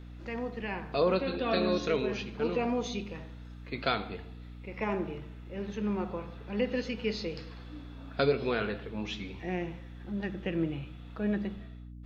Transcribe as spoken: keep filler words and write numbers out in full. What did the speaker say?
Tem outra. Agora tem outra música, Outra não? música. Que cambia. Que cambia. Eu isso não me acordo. A letra sí que sei. A ver como é a letra, como sigue. É, onde é que terminei? Coi não te...